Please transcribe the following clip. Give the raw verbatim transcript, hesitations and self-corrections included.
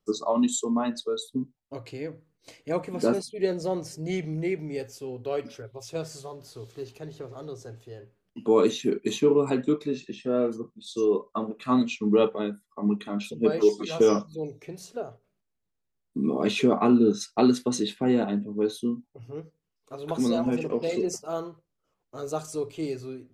Das ist auch nicht so meins, weißt du? Okay. Ja, okay, was Das, hörst du denn sonst neben, neben jetzt so Deutschrap? Was hörst du sonst so? Vielleicht kann ich dir was anderes empfehlen. boah, ich, ich höre halt wirklich, ich höre wirklich so amerikanischen Rap, einfach amerikanischen Zum Hip-Hop. Beispiel Ich hast du höre, so einen Künstler. boah, ich höre alles, alles, was ich feiere, einfach, weißt du? Mhm. Also Guck machst mal, du dann einfach höre so ich eine auch so, Playlist an und dann sagst du, okay, so